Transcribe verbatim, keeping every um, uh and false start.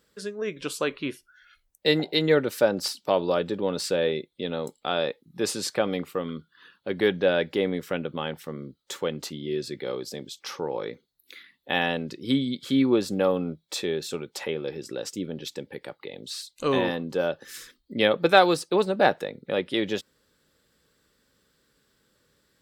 amazing league, just like Keith. In in your defense, Pablo, I did want to say, you know, I this is coming from a good uh, gaming friend of mine from twenty years ago. His name was Troy. And he he was known to sort of tailor his list, even just in pickup games. Oh. And, uh, you know, but that was, it wasn't a bad thing. Like, you just...